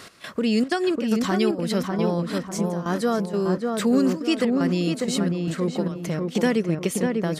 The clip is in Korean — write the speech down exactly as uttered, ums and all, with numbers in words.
우리 윤정님께서 다녀오셔서 다녀오셔서 진짜 아주 아주, 아주, 아주 좋은 후기들 많이 주시면 너무 좋을 것 같아요. 기다리고 있겠습니다.